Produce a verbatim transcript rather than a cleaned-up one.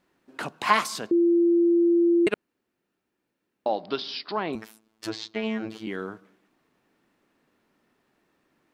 capacity, the strength to stand here